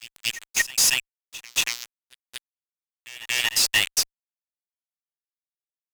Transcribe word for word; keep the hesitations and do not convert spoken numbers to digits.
United States.